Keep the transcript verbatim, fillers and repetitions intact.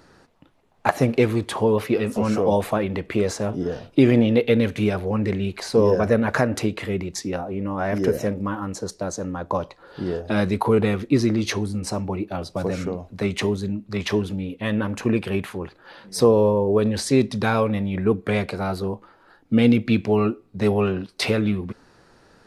I think every trophy on sure. offer in the P S L, yeah. even in the N F D, I've won the league. So, yeah. but then I can't take credits here. You know, I have yeah. to thank my ancestors and my God. Yeah. Uh, they could have easily chosen somebody else, but For then sure. they chosen they chose me, and I'm truly grateful. Yeah. So when you sit down and you look back, Razo, many people they will tell you